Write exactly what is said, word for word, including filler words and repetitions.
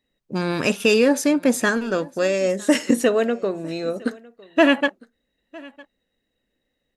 Mm, es que yo estoy empezando, pues, sé bueno conmigo.